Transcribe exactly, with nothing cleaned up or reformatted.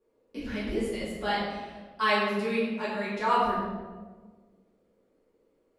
in my business, but I was doing a great job for